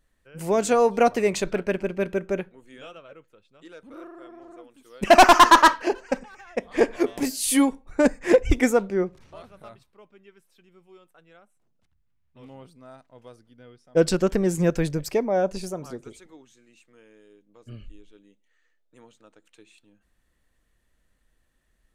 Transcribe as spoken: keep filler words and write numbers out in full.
Włączę obroty większe, per, per, per, per, per, per. Mówiłem? No dawaj, rób coś, no. Ile per, per mu załączyłeś? Psiu! I go zabił. Można zabić propy nie wystrzeliwując ani raz? Można, Można. Oba zginęły same. Znaczy to ty mnie zgniotłeś dupskiem, a ja to się sam zgniotłem. Tak, dlaczego użyliśmy bazuki, jeżeli nie można tak wcześnie?